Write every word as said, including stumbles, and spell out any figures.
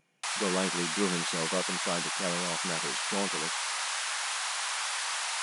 Golightly drew himself up and tried to carry off matters jauntily.